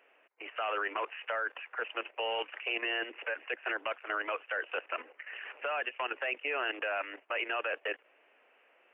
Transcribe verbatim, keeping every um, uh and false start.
He saw the remote start Christmas bulbs, came in, spent six hundred bucks on a remote start system. So I just want to thank you and um, let you know that it's